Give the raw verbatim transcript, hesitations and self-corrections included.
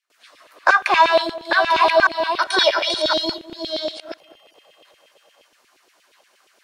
Okay, okay, okay, okay.